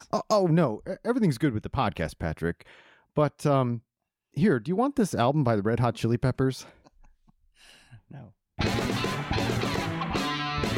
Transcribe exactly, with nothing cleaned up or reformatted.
Oh, oh no, everything's good with the podcast, Patrick. But um, here, do you want this album by the Red Hot Chili Peppers? No.